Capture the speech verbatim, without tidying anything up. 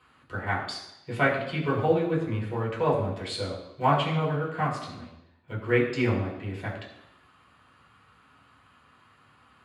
Perhaps, if I could keep her wholly with me for a twelvemonth or so, watching over her constantly, a great deal might be effected.